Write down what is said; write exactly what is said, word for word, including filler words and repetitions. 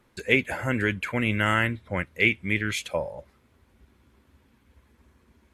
It is eight hundred twenty-nine point eight meters tall.